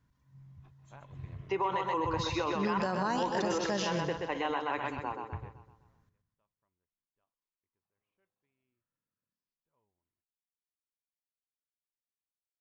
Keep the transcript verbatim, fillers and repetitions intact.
Té bona col·locació al camp, molta velocitat de tallar l'atac rival.